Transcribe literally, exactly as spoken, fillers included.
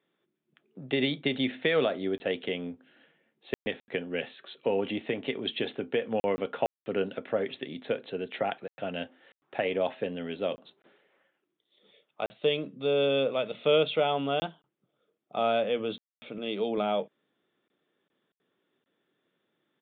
did he, did you feel like you were taking significant risks, or do you think it was just a bit more of a confident approach that you took to the track that kind of paid off in the results? I think the like the first round there, uh, it was definitely all out.